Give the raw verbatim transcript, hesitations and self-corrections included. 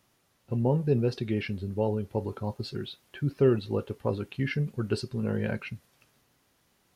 Among the investigations involving public officers, two-thirds led to prosecution or disciplinary action.